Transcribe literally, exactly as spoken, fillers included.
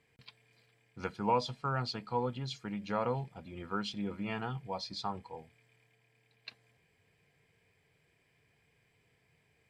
The philosopher and psychologist Friedrich Jodl at the University of Vienna was his uncle.